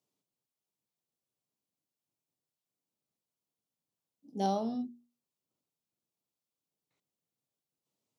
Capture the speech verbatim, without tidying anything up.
Đúng.